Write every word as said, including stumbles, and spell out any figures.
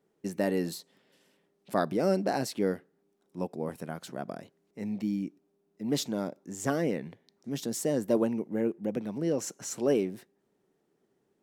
is that is far beyond, but ask your local Orthodox rabbi. In the in Mishnah Zion, the Mishnah says that when Re- Rebbe Gamliel's slave